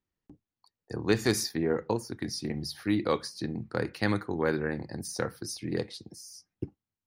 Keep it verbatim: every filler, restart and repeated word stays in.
The lithosphere also consumes free oxygen by chemical weathering and surface reactions.